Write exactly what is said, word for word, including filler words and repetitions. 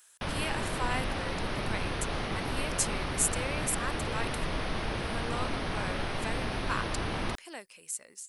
Here are firewood in the grate, and here too, mysterious and delightful, hung a long row of very fat white pillowcases.